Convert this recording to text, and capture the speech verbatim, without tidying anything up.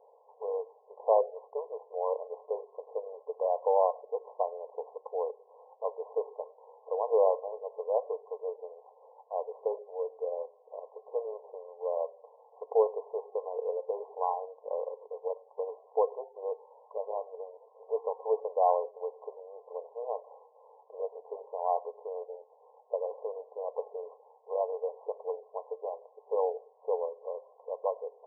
where the size of the student is more and the state continues to back off its financial support of the system. So under our maintenance of effort provisions, uh, the state would uh, uh, continue to uh, support the system at, at a baseline uh, of what was for this year, and then the additional tuition dollars which could be used to enhance the educational opportunity at our student campuses rather than simply, once again, fill, fill a, a, a budget.